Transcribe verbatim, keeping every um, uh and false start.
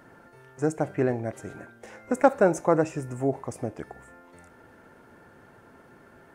Zestaw pielęgnacyjny. Zestaw ten składa się z dwóch kosmetyków.